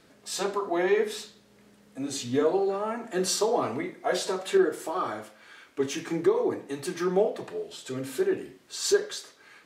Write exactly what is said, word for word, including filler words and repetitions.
separate waves in this yellow line, and so on. We, I stopped here at five, but you can go in integer multiples to infinity, sixth,